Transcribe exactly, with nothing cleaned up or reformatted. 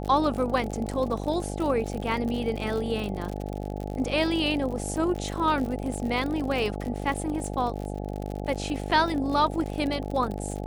Oliver went and told the whole story to Ganymede and Aliena, and Aliena was so charmed with his manly way of confessing his faults that she fell in love with him at once.